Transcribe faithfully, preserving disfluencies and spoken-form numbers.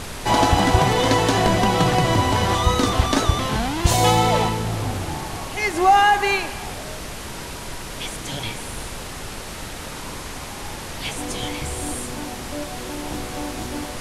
He's worthy. Let's do this. Let's do this.